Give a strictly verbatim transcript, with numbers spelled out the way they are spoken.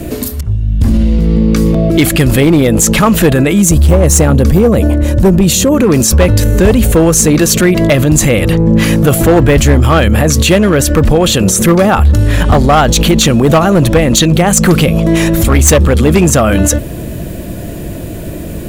If convenience, comfort and easy care sound appealing, then be sure to inspect thirty-four Cedar Street, Evans Head. The four-bedroom home has generous proportions throughout. A large kitchen with island bench and gas cooking, three separate living zones,